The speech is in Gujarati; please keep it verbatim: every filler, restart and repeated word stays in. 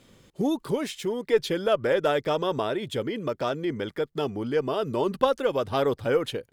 હું ખુશ છું કે છેલ્લા બે દાયકામાં મારી જમીન મકાનની મિલકતના મૂલ્યમાં નોંધપાત્ર વધારો થયો છે.